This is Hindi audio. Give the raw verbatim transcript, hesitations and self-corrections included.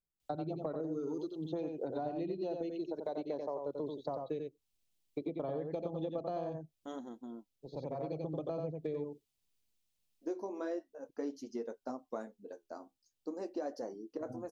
सरकारी क्या पढ़े हुए हो तो तुमसे राय ले ली जाए भाई कि सरकारी कैसा होता है, तो उस हिसाब से, क्योंकि प्राइवेट का तो मुझे पता है, तो सरकारी का तुम बता सकते हो। देखो मैं कई चीजें रखता हूँ, पॉइंट में रखता हूँ। तुम्हें क्या चाहिए? क्या तुम्हें